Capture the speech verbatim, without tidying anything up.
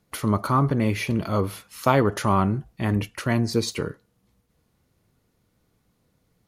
from a combination of thyratron and transistor.